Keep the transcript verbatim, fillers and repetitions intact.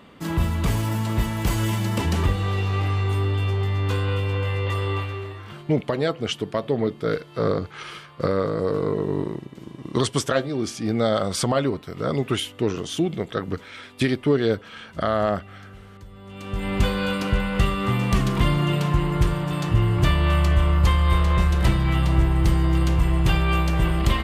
Ну, понятно, что потом это э, э, распространилось и на самолеты, да, ну, то есть тоже судно, как бы территория... Э,